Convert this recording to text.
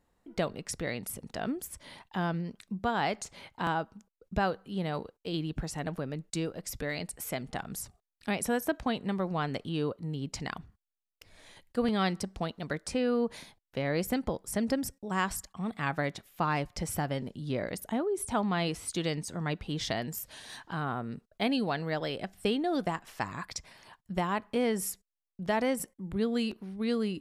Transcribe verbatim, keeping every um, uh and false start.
don't experience symptoms. Um, but uh, about, you know, eighty percent of women do experience symptoms. All right. So that's the point number one that you need to know. Going on to point number two, very simple. Symptoms last on average five to seven years. I always tell my students or my patients, um, anyone really, if they know that fact, that is, that is really, really